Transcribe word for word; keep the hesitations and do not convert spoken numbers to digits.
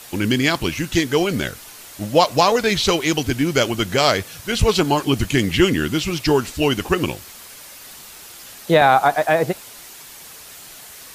in Minneapolis. You can't go in there. Why, why were they so able to do that with a guy? This wasn't Martin Luther King Junior This was George Floyd, the criminal. Yeah, I, I think